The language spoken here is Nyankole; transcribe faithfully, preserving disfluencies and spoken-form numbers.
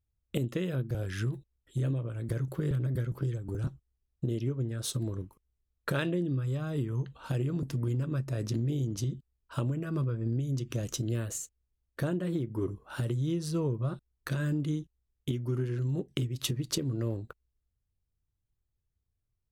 Ente ya gaaju y'amabara garikwera n'agarikwiragura nerya obunyaatsi omu rugo kandi enyima yaayo hariyo omuti gwine amataagi maingi hamwe n'amababi maingi ga kinyaatsi kandi ahaiguru hariyo eizooba kandi eiguru ririmu ebicu bikye munonga.